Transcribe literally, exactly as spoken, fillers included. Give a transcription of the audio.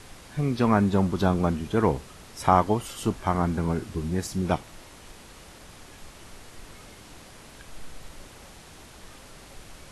행정안전부 장관 주재로 사고 수습 방안 등을 논의했습니다.